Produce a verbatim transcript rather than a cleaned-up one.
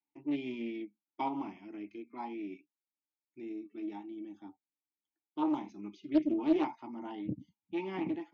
มีเป้าหมายอะไรใกล้ ๆ ในระยะนี้ไหมครับ? เป้าหมายสำหรับชีวิต หรือว่าอยากทำอะไรง่าย ๆ ก็ได้